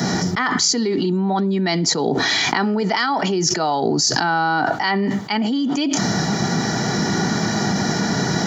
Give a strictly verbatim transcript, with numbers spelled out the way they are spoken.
absolutely monumental. And without his goals, uh, and and he did